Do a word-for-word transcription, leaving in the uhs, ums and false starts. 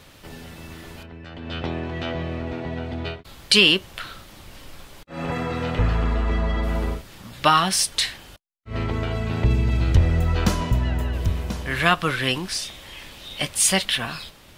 tip, bust, rubber rings, et cetera